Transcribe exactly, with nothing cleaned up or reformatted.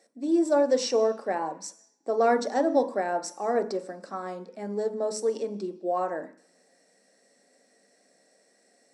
These are the shore crabs. The large edible crabs are a different kind and live mostly in deep water.